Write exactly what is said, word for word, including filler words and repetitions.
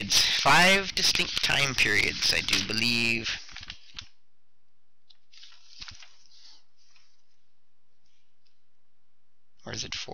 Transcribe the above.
Five distinct time periods, I do believe. Or is it four?